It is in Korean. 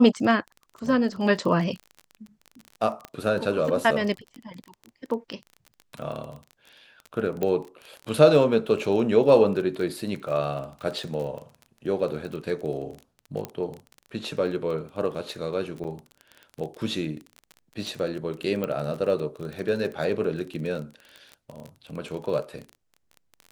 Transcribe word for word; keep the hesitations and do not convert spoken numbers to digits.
이지만 부산은 정말 좋아해. 아, 부산에 꼭 자주 부산 와봤어? 가면은 비치 달리기 꼭 해볼게. 어, 그래. 뭐 부산에 오면 또 좋은 요가원들이 또 있으니까 같이 뭐 요가도 해도 되고 뭐 또 비치 발리볼 하러 같이 가가지고 뭐 굳이 비치 발리볼 게임을 안 하더라도 그 해변의 바이브를 느끼면 어, 정말 좋을 것 같아.